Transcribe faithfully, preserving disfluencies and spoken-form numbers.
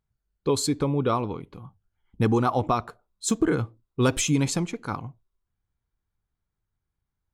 To si tomu dal, Vojto. Nebo naopak, super, lepší, než jsem čekal.